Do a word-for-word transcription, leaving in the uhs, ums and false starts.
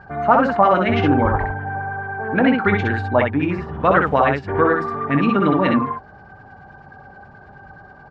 How does pollination work? Many creatures, like bees, butterflies, birds, and even the wind,